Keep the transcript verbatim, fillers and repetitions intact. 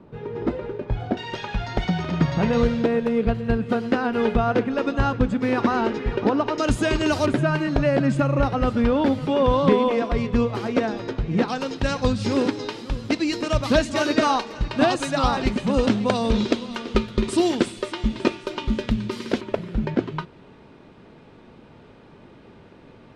انا والليل غنى الفنان وبارك لبنا ابو جميعان، والله عمر سين العرسان الليل شرع لضيوفه، ليلي عيد واعياد يا علم دع وشوف، يبي يضرب عالشرقة قابل عالي كفوفه صوص.